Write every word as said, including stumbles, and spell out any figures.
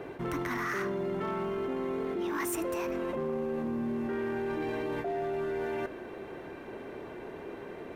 だから言わせて。